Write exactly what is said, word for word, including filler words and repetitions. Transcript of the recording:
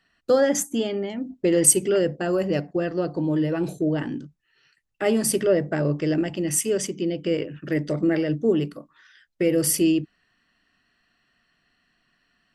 Todas tienen, pero el ciclo de pago es de acuerdo a cómo le van jugando. Hay un ciclo de pago que la máquina sí o sí tiene que retornarle al público, pero si